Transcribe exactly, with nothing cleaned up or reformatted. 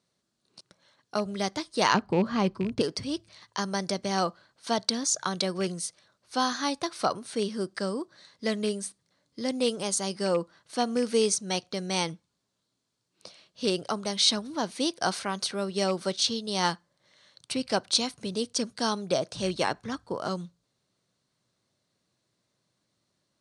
Ông là tác giả của hai cuốn tiểu thuyết Amanda Bell và Dust on Their Wings và hai tác phẩm phi hư cấu Learning, Learning as I Go và Movies Make the Man. Hiện ông đang sống và viết ở Front Royal, Virginia. Truy cập jeff minnick chấm com để theo dõi blog của ông.